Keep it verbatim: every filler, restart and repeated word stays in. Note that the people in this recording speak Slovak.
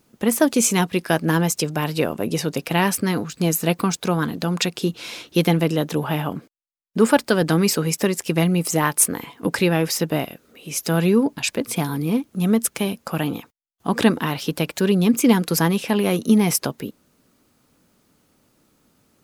Predstavte si napríklad námestie v Bardejove, kde sú tie krásne, už dnes zrekonštruované domčeky, jeden vedľa druhého. Dufartové domy sú historicky veľmi vzácne, ukrývajú v sebe históriu a špeciálne nemecké korene. Okrem architektúry Nemci nám tu zanechali aj iné stopy.